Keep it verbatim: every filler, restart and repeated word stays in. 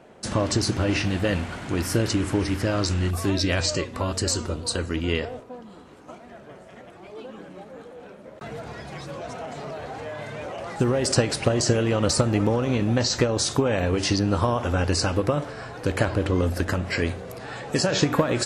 participation event with thirty or forty thousand enthusiastic participants every year. The race takes place early on a Sunday morning in Meskel Square, which is in the heart of Addis Ababa, the capital of the country. It's actually quite